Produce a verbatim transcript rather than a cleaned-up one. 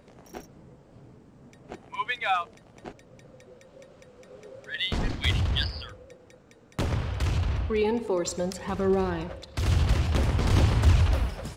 Moving out. Ready and waiting. Yes, sir. Reinforcements have arrived.